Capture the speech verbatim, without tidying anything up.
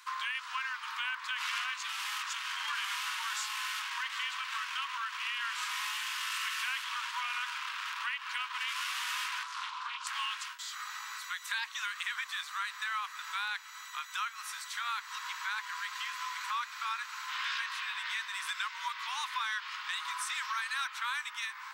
Dave Winter and the FabTech guys have supported, of course, Rick Huseman for a number of years. Spectacular product, great company, great sponsors. Spectacular images right there off the back of Douglas's truck. Looking back at Rick Huseman, we talked about it. We mentioned it again that he's the number one qualifier, and you can see him right now trying to get